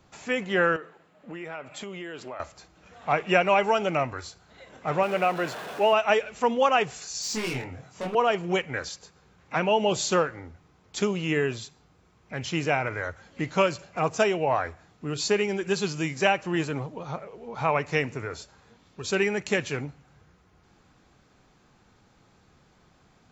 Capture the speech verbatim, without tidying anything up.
figure we have two years left. I, yeah, no, I've run the numbers. I've run the numbers. Well, I, I, from what I've seen, from what I've witnessed, I'm almost certain two years and she's out of there. Because, and I'll tell you why. We were sitting in the, this is the exact reason how, how I came to this. We're sitting in the kitchen.